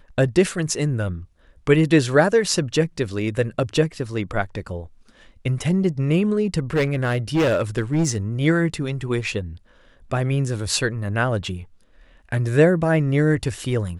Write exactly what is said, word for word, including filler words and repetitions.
a difference in them, but it is rather subjectively than objectively practical, intended namely to bring an idea of the reason nearer to intuition by means of a certain analogy, and thereby nearer to feeling.